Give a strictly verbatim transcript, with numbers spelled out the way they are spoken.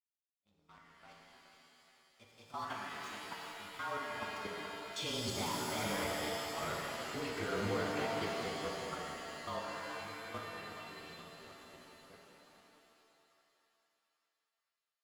Change that better, quicker, more effective. Oh.